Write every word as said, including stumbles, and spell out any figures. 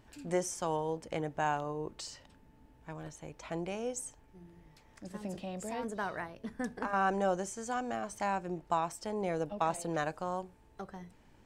This sold in about, I want to say, ten days. Mm. Is this in Cambridge? Sounds about right. um, no, this is on Mass Ave in Boston, near the okay. Boston Medical. Okay.